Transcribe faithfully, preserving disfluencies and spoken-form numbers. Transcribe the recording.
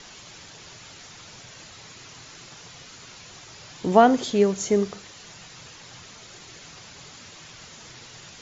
ван хельсинг